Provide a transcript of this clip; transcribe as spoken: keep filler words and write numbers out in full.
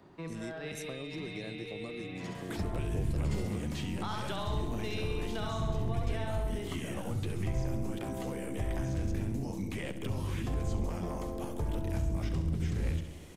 Şimdi İspanyolca da genelde onlar da İngilizce konuşuyorlar. O tarafta onlar. Hier unterwegs an Leuchten Feuerwerk, Einsatz kein Morgen gäbe. Doch lieber zum Alarmpark und dort erstmal stoppen im Spät.